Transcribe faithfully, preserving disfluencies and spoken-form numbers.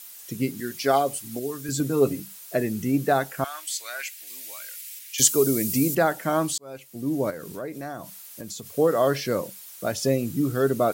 to get your jobs more visibility at Indeed.com slash Blue Wire. Just go to Indeed.com slash Blue Wire right now and support our show by saying you heard about